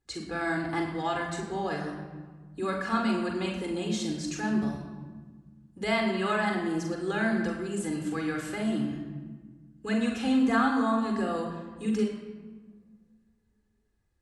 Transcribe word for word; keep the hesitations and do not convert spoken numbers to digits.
to burn and water to boil. Your coming would make the nations tremble. Then your enemies would learn the reason for your fame. When you came down long ago, you did